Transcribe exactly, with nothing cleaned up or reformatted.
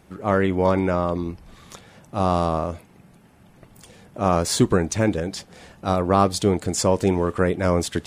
R E one um, uh, uh, superintendent. Uh, Rob's doing consulting work right now in strategic